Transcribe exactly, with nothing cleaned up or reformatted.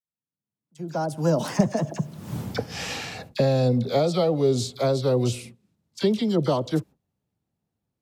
Do God's will. And as I was as I was thinking about different